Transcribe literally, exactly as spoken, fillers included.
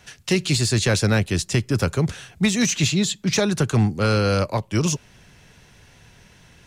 Tek kişi seçersen herkes tekli takım. Biz üç kişiyiz. Üçerli takım e, atlıyoruz.